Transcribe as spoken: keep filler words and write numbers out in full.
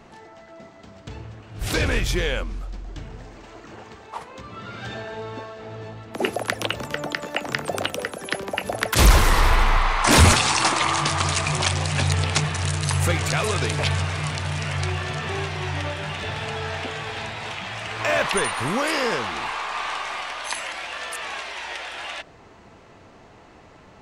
Finish him! Fatality! Epic win!